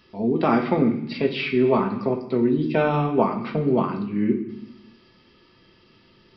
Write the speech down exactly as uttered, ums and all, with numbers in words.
好大風，赤柱環角道依家橫風橫雨